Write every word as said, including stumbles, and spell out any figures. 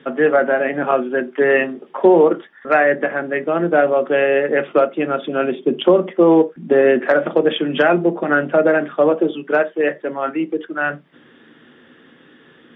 و در این حال ضد کرد رای دهندگان در واقع افراطی ناسیونالیست ترک رو به طرف خودشون جلب بکنن تا در انتخابات زودرس احتمالی بتونن